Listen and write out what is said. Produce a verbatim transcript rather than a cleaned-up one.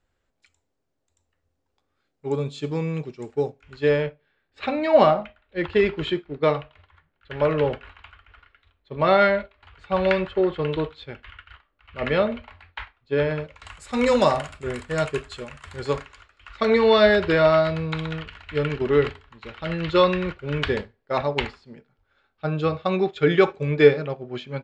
요거는 지분 구조고, 이제 상용화 엘케이 구십구가 정말로 정말 상온 초전도체 라면 이제 상용화를 해야겠죠. 그래서 상용화에 대한 연구를 이제 한전공대가 하고 있습니다. 한전 한국전력공대라고 보시면